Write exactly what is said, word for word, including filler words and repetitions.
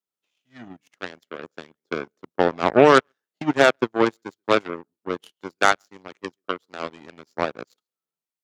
huge transfer, I think, to to pull him out, or he would have to voice displeasure, which does not seem like his personality in the slightest.